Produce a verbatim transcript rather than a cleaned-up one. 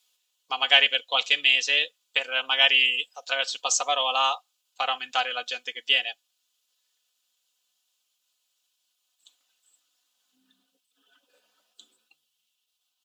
ma magari per qualche mese, per magari attraverso il passaparola far aumentare la gente che viene.